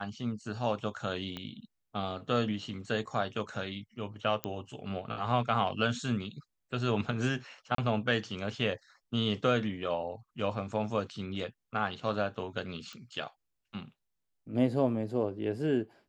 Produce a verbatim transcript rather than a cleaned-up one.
弹性之后，就可以呃对旅行这一块就可以有比较多琢磨，然后刚好认识你，就是我们是相同背景，而且你也对旅游有很丰富的经验，那以后再多跟你请教。嗯。没错，没错，也是